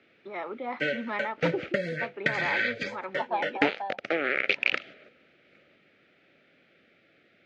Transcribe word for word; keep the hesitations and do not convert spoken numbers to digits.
Ya udah, dimanapun kita pelihara aja sih hormatnya gitu.